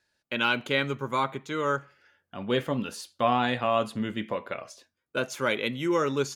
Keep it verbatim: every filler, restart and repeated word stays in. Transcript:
And I'm Cam the Provocateur. And we're from the Spy Hards Movie Podcast. That's right, and you are listening